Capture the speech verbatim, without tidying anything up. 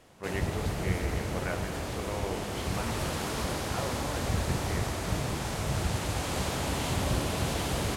proyectos que pues, realmente solo los humanos han funcionado, ¿no? Hay gente que